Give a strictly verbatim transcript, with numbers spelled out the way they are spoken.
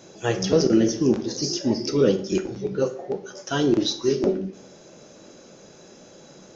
nta kibazo na kimwe dufite cy'umuturage uvuga ko atanyuzwe